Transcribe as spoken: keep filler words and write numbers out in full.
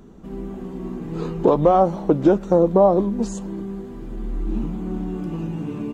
ومع حجتها مع المصر.